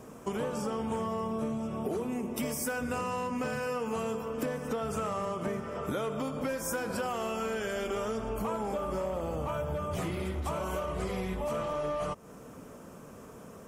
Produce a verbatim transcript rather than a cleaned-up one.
पूरे ज़मां उनकी सना में वक्त क़ज़ा भी लब पे सजाए रखूंगा।